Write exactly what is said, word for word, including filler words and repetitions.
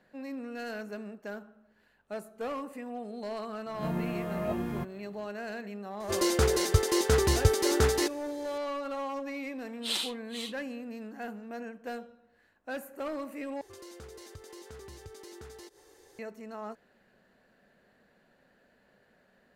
إن لازمته أستغفر الله العظيم من كل ضلال عاصم، أستغفر الله العظيم من كل دين أهملته، أستغفر الله